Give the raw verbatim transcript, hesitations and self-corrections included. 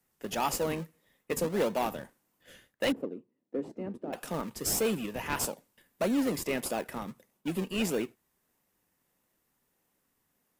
The jostling? It's a real bother. Thankfully, there's Stamps dot com to save you the hassle. By using Stamps dot com, you can easily